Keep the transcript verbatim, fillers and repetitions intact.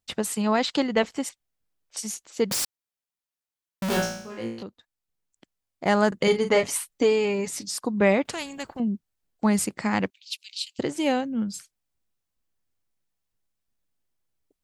Tipo assim, eu acho que ele deve ter se se se ela ele deve ter se descoberto ainda com com esse cara, porque, tipo, ele tinha treze anos.